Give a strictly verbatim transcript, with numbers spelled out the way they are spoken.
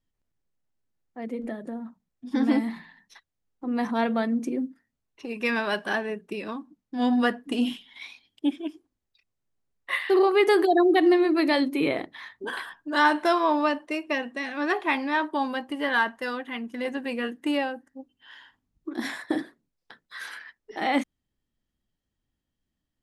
अरे दादा, मैं मैं हार मानती हूँ। ठीक है, मैं बता देती हूँ। मोमबत्ती। तो वो भी तो गर्म करने में पिघलती है। ना तो मोमबत्ती करते हैं, मतलब ठंड में आप मोमबत्ती जलाते हो, ठंड के लिए तो पिघलती है वो तो।